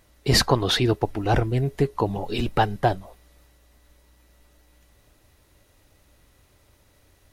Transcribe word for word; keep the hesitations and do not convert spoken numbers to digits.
Es conocido popularmente como "El Pantano".